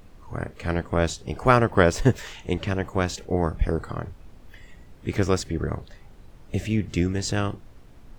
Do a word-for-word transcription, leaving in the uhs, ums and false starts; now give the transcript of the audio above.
Encounter Quest, Encounter Quest, Encounter Quest, or Paracon. Because let's be real, if you do miss out,